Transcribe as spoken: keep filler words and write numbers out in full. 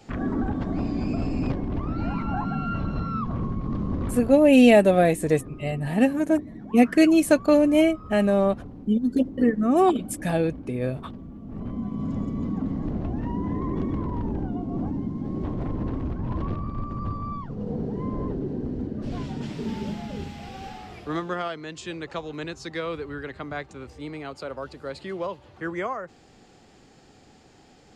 すごいいいアドバイスですね。なるほど。逆にそこをね、あの、眠くなるのを使うっていう。Remember how I mentioned a couple minutes ago that we were going to come back to the theming outside of Arctic Rescue? Well, here we are.